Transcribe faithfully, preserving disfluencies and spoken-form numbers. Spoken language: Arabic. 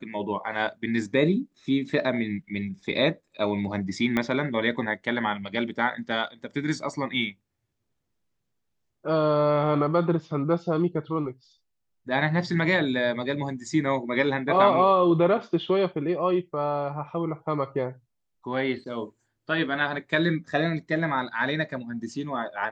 الموضوع. انا بالنسبه لي في فئه من من فئات او المهندسين مثلا، وليكن هتكلم عن المجال بتاع انت انت بتدرس اصلا ايه؟ آه أنا بدرس هندسة ميكاترونكس. ده انا في نفس المجال، مجال مهندسين اهو، مجال الهندسه اه عموما. اه ودرست شوية في الاي اي، فهحاول افهمك يعني. كويس قوي. طيب انا هنتكلم، خلينا نتكلم عن علينا كمهندسين وعن